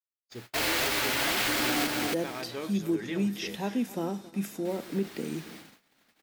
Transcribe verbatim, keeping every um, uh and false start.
that he would reach Tarifa before midday.